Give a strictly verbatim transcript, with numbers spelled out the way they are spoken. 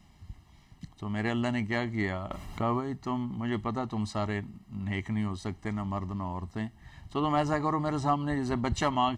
तो मेरे अल्लाह ने क्या किया, कहा भाई तुम, मुझे पता तुम सारे नेक नहीं हो सकते, ना मर्द ना औरतें, तो तुम ऐसा करो मेरे सामने जैसे बच्चा माँ